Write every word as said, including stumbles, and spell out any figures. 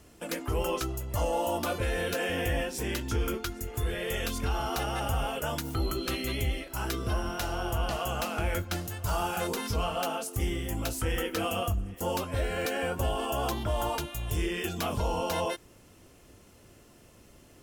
Because all my burdens He took, praise God, I'm fully alive. I will trust in my Savior forevermore. He's my hope.